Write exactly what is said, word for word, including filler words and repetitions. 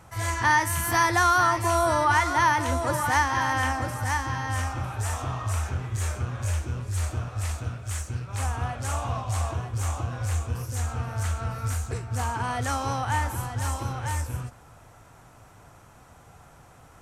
Assalamu ala al-Husayn.